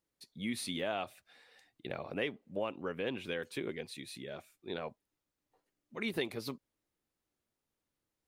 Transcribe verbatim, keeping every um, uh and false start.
U C F, you know, and they want revenge there too against U C F. You know, what do you think? Because